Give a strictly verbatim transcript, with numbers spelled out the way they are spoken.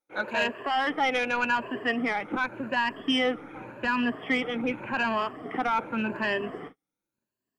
Okay. And as far as I know, no one else is in here. I talked to Zach. He is down the street, and he's cut off, cut off from the pen.